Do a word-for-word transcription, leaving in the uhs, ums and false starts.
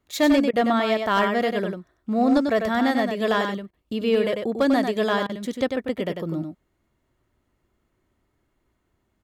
ക്ഷനിബിഡമായ താഴ്വരകളും മൂന്ന് പ്രധാന നദികളാലും ഇവയുടെ ഉപനദികളാലും ചുറ്റപ്പെട്ടു കിടക്കുന്നു.